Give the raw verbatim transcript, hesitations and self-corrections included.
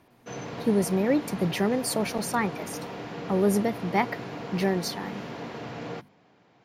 He was married to the German social scientist Elisabeth Beck-Gernsheim.